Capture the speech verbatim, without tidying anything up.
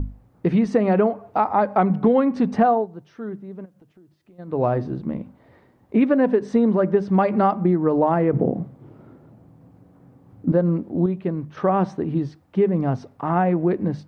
If he's saying, I don't, I, I'm going to tell the truth even if the truth scandalizes me, even if it seems like this might not be reliable, then we can trust that he's giving us eyewitness